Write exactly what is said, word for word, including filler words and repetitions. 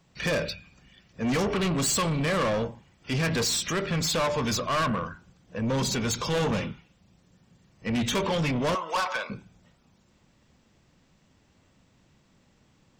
pit. And the opening was so narrow, he had to strip himself of his armor and most of his clothing. And he took only one weapon.